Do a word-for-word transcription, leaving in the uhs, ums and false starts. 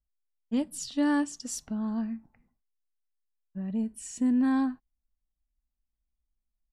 It's just a spark, but it's enough